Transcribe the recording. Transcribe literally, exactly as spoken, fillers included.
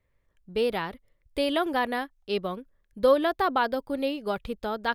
ବେରାର୍, ତେଲଙ୍ଗାନା ଏବଂ ଦୌଲତାବାଦକୁ ନେଇ ଗଠିତ